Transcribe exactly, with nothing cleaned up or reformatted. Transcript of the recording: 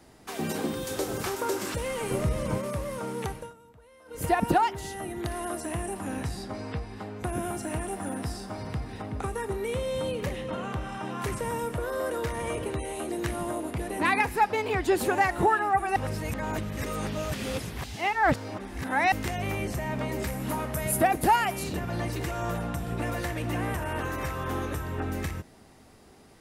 Step touch. Now I got something in here just for that corner over there. Inner. All right. Step touch.